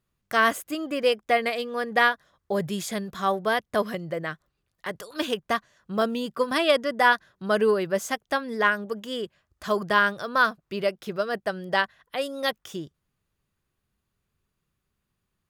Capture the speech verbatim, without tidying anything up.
Casting ꯗꯤꯔꯦꯛꯇꯔꯅ ꯑꯩꯉꯣꯟꯗ audition ꯐꯥꯎꯕ ꯇꯧꯍꯟꯗꯅ ꯑꯗꯨꯝꯍꯦꯛꯇ ꯃꯃꯤ ꯀꯨꯝꯍꯩ ꯑꯗꯨꯗ ꯃꯔꯨꯑꯣꯏꯕ ꯁꯛꯇꯝ ꯂꯥꯡꯕꯒꯤ ꯊꯧꯗꯥꯡ ꯑꯃ ꯄꯤꯔꯛꯈꯤꯕ ꯃꯇꯝꯗ ꯑꯩ ꯉꯛꯈꯤ ꯫